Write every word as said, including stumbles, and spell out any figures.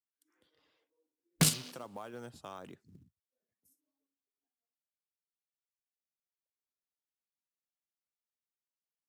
e trabalha nessa área.